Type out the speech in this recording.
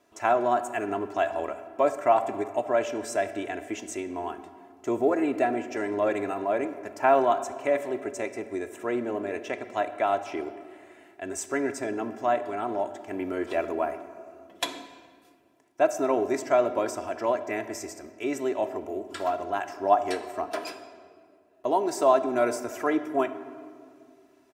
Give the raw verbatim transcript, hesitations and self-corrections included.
tail lights and a number plate holder, both crafted with operational safety and efficiency in mind. To avoid any damage during loading and unloading, the tail lights are carefully protected with a three millimeter checker plate guard shield, and the spring return number plate, when unlocked, can be moved out of the way. That's not all. This trailer boasts a hydraulic damper system, easily operable via the latch right here at the front. Along the side, you'll notice the three-point